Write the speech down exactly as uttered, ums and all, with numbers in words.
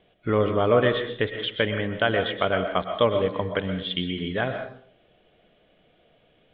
Los valores experimentales para el factor de comprensibilidad